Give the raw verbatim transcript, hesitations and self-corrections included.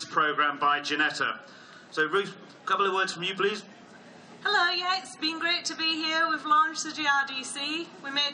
programme by Janetta. So Ruth, a couple of words from you, please. Hello, yeah, it's been great to be here. We've launched the G R D C. We made